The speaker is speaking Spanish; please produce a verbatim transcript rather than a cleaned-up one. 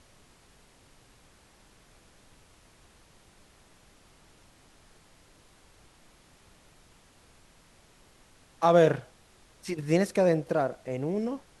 A ver, si te tienes que adentrar en uno.